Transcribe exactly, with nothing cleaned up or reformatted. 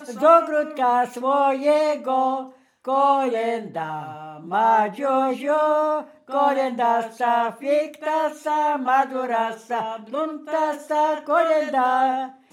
do ogródka swojego, kolenda Madziozio, kolenda sa, fiktasa, madurasa, bluntasa, kolenda.